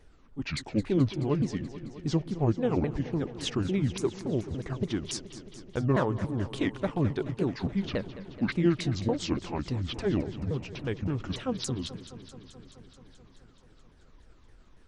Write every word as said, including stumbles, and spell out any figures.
which is called fertilizing, is occupied now in picking up extra leaves that fall from the cabbages, and now in having a kick behind at the guilt repeater, which the urchins are also tied to his tail in order to make milk of handsome.